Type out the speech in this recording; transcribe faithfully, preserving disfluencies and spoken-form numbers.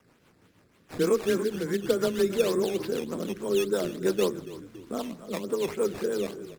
שאלות מביא את האדם להגיע, הוא לא רוצה, גם אני כבר יודע, גדול. למה? למה אתה לא שואל שאלה?